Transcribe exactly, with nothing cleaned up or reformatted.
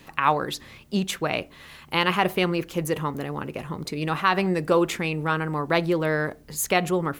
hours each way. And I had a family of kids at home that I wanted to get home to. You know, having the GO train run on a more regular schedule, more